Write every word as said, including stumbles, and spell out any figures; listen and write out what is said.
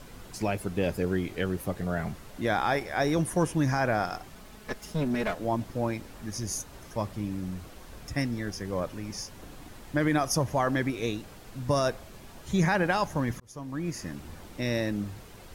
It's life or death every every fucking round. Yeah, I, I unfortunately had a, a teammate at one point. This is fucking ten years ago at least. Maybe not so far, maybe eight. But he had it out for me for some reason. And